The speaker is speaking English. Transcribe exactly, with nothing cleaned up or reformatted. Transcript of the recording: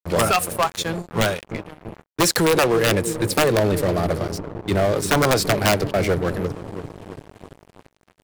Right. Self-reflection. Right. This career that we're in, it's it's very lonely for a lot of us. You know, some of us don't have the pleasure of working with